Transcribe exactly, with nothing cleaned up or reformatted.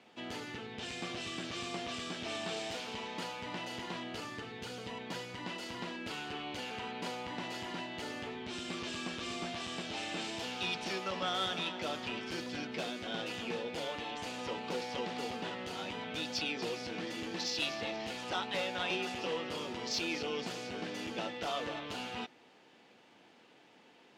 いつの間にか気づかないようにそこそこな毎日を過ごしてさえないその後ろ姿は